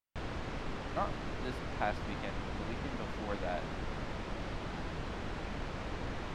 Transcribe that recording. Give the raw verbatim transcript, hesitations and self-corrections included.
Not this past weekend, but the weekend before that.